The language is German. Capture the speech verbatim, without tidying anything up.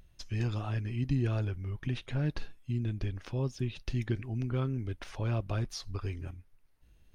Das wäre eine ideale Möglichkeit, ihnen den vorsichtigen Umgang mit Feuer beizubringen.